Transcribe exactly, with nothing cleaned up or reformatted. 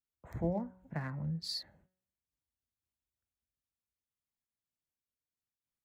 four rounds.